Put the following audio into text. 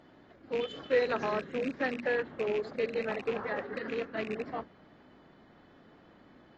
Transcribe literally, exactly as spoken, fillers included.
course पे Lahore zoom centre, तो उसके लिए मैंने कहीं तैयारी कर ली अपना यूनिफॉर्म